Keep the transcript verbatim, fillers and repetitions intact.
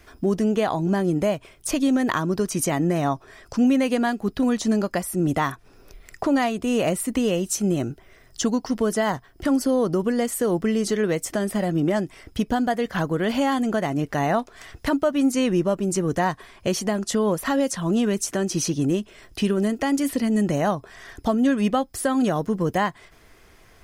모든 게 엉망인데 책임은 아무도 지지 않네요. 국민에게만 고통을 주는 것 같습니다. 콩아이디 에스디에이치님. 조국 후보자 평소 노블레스 오블리주를 외치던 사람이면 비판받을 각오를 해야 하는 것 아닐까요? 편법인지 위법인지보다 애시당초 사회 정의 외치던 지식인이 뒤로는 딴짓을 했는데요. 법률 위법성 여부보다